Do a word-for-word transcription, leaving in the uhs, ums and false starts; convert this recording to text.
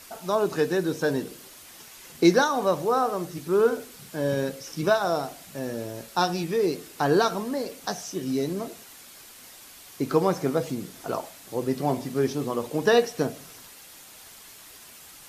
dans le traité de Sanhédrin. Et là, on va voir un petit peu euh, ce qui va euh, arriver à l'armée assyrienne et comment est-ce qu'elle va finir. Alors, remettons un petit peu les choses dans leur contexte.